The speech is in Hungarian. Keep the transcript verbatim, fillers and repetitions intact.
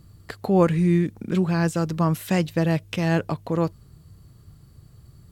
korhű ruházatban, fegyverekkel, akkor ott